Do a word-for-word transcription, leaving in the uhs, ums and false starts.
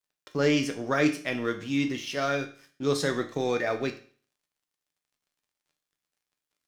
Please rate and review the show. We also record our week